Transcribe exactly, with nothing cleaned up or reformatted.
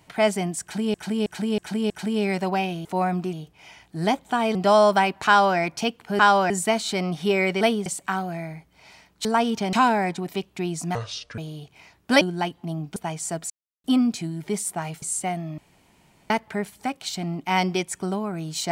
presence clear, clear, clear, clear, clear the way. Form D. Let thy and all thy power take power possession here this hour. Light and charge with victory's mastery. Blue lightning thy substance into this thy send. That perfection and its glory shall